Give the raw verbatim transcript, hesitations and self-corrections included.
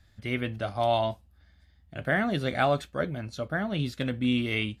David DeHaul, and apparently he's like Alex Bregman. So apparently he's going to be a